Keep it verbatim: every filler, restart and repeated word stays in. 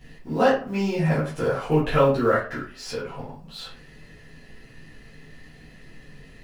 Let me have the hotel directory, said Holmes.